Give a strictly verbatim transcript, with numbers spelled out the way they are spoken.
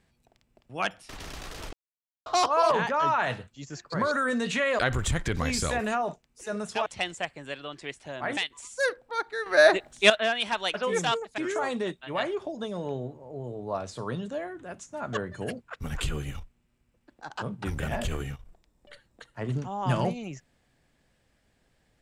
What? Oh, that, God! Uh, Jesus Christ. Murder in the jail. I protected Please myself. Send help. Send the SWAT. ten seconds added on to his turn. Defense. Fucker, man. You only have like two self defense. You trying to? Why are you holding a little, a little uh, syringe there? That's not very cool. I'm gonna kill you. Don't do I'm that. gonna kill you. I didn't. Oh, know. Man,